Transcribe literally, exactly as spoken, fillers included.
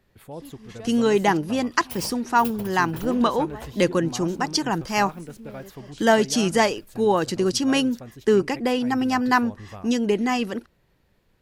thì người đảng viên ắt phải xung phong làm gương mẫu để quần chúng bắt chước làm theo. Lời chỉ dạy của Chủ tịch Hồ Chí Minh từ cách đây năm mươi lăm năm nhưng đến nay vẫn